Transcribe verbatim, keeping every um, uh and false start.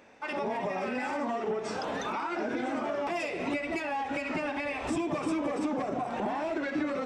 super super super மாடு வெற்றி